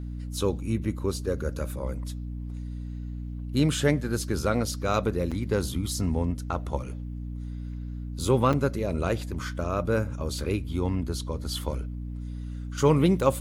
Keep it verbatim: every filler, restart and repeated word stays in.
zog Ibykus, der Götterfreund. Ihm schenkte des Gesanges Gabe der Lieder süßen Mund Apoll. So wandert er an leichtem Stabe aus Regium des Gottes voll. Schon winkt auf